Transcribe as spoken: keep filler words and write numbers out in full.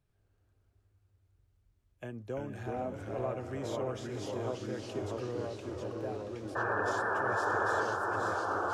and don't have a lot of resources to help their kids grow up, that brings a lot of stress to the surface.